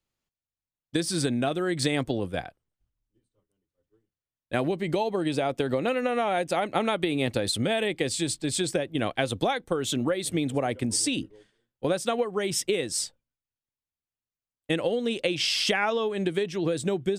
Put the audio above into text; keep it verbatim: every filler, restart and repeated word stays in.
This is another example of that. Now, Whoopi Goldberg is out there going, no, no, no, no, it's, I'm, I'm not being anti-Semitic. It's just, it's just that, you know, as a black person, race means what I can see. Well, that's not what race is. And only a shallow individual who has no business